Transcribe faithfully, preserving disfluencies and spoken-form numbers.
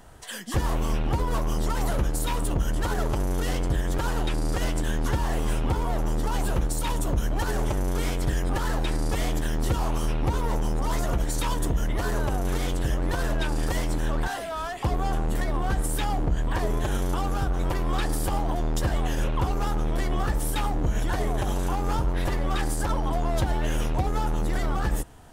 Yo, mama, riser, soldier, not a bitch, not a bitch. Hey, mama, riser, soldier, not a bitch, not a bitch. Yo, mama, riser, soldier, not a bitch, not a bitch. Hey, alright, be my soul. Hey, alright, be my soul. Okay, alright, be my soul. Hey, alright, be my soul. Okay, alright, be my soul.